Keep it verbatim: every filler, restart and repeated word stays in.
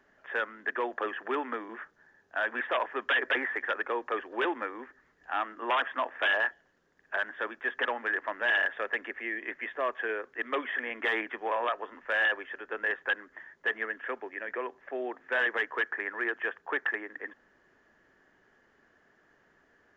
Um, the goalpost will move. Uh, we start off with the basics that the goalpost will move, and life's not fair, and so we just get on with it from there. So I think if you if you start to emotionally engage, well, that wasn't fair, we should have done this, then then you're in trouble. You know, you got to look forward very, very quickly and readjust quickly in, in